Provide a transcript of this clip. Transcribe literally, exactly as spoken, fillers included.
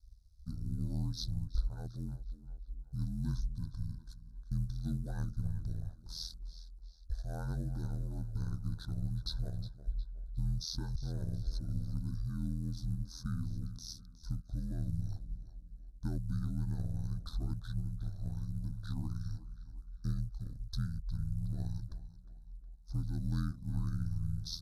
Your worrisome travel, you lifted it into the wagon box, piled our baggage on top, and set off over the hills and fields to Coloma. W and I trudging behind the dray, ankle deep in mud, for the late rains